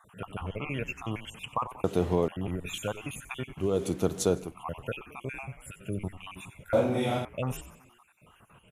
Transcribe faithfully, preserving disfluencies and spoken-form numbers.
Категорія категорії дуети терцету